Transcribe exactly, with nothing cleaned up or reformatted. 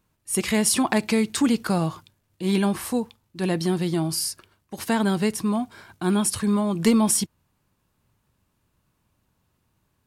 Ces créations accueillent tous les corps, et il en faut de la bienveillance pour faire d'un vêtement un instrument d'émancipation.